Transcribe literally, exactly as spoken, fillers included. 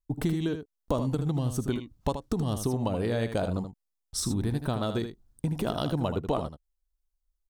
യുകെയില് പന്ത്രണ്ട് മാസത്തിൽ പത്ത് മാസവും മഴയായ കാരണം സൂര്യനെ കാണാതെ എനിക്ക് ആകെ മടുപ്പാണ്.